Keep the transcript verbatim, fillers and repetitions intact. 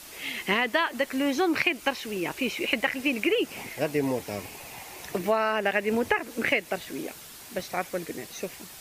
هذا داك لو جون مخضر شويه فيه شويه حيت داخل فيه الكري غادي موطار فوالا غادي موطار مخضر شويه باش تعرفوا البنات. شوفوا